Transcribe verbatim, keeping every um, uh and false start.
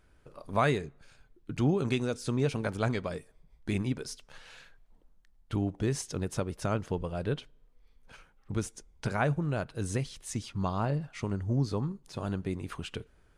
Weil du im Gegensatz zu mir schon ganz lange bei B N I bist. Du bist, und jetzt habe ich Zahlen vorbereitet, du bist dreihundertsechzig Mal schon in Husum zu einem B N I-Frühstück